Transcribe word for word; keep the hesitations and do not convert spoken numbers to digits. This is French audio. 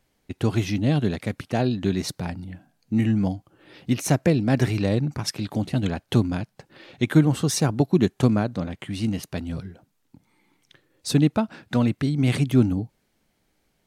est originaire de la capitale de l'Espagne, nullement. Il s'appelle madrilène parce qu'il contient de la tomate et que l'on se sert beaucoup de tomates dans la cuisine espagnole. Ce n'est pas dans les pays méridionaux